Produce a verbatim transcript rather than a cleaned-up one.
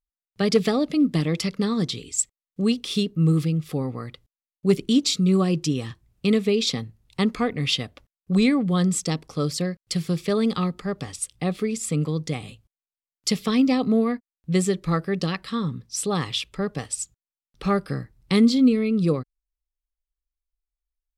By developing better technologies, we keep moving forward. With each new idea, innovation, and partnership, we're one step closer to fulfilling our purpose every single day. To find out more, visit parker.com slash purpose. Parker, engineering your